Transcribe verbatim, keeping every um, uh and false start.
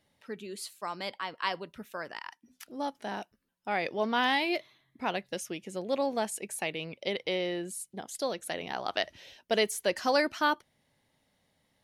produce from it, I, I would prefer that. Love that. All right. Well, my product this week is a little less exciting. It is, no, still exciting. I love it. But it's the ColourPop